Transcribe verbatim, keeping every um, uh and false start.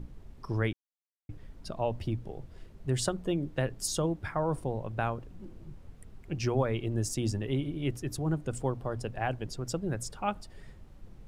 great to all people. There's something that's so powerful about joy in this season. It's it's one of the four parts of Advent, so it's something that's talked